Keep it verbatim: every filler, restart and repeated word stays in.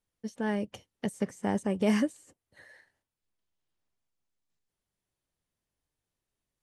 It's like a success, I guess.